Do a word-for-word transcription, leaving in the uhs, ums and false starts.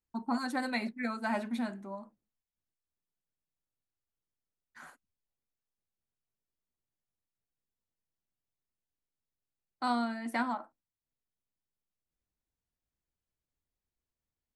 我朋友圈的美剧流子还是不是很多。嗯，想好了。